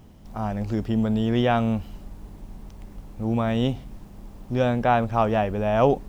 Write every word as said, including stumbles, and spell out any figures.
อ่านหนังสือพิมพ์วันนี้หรือยังรู้ไหมเรื่องการเป็นข่าวใหญ่ไปแล้ว